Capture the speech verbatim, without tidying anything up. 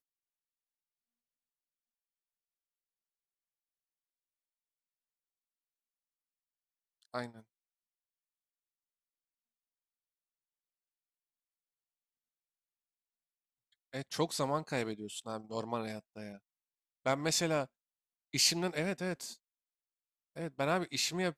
Aynen. Evet, çok zaman kaybediyorsun abi normal hayatta ya. Ben mesela işimden evet evet. Evet ben abi işimi yap